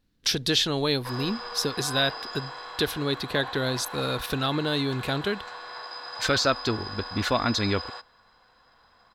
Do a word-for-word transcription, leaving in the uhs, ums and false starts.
traditional way of lean. So is that a different way to characterize the phenomena you encountered? First up to, before answering your